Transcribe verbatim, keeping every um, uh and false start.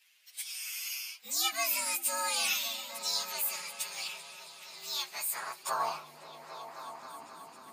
Небо золотое, небо золотое, небо золотое.